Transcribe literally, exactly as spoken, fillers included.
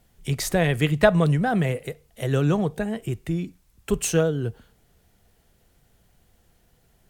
et que c'était un véritable monument, mais elle a longtemps été toute seule.